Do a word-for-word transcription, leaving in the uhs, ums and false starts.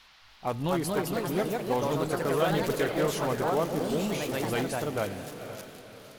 Одной из таких мер должно быть оказание потерпевшему адекватной помощи за их страдания.